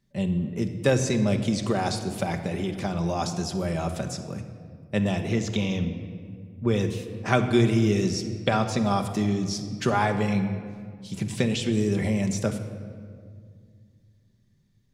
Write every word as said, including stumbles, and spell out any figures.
And it does seem like he's grasped the fact that he had kind of lost his way offensively, and that his game, with how good he is bouncing off dudes, driving, he can finish with either hand, stuff